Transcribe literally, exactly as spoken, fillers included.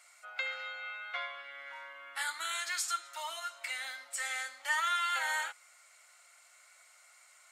Am I just a poor contender?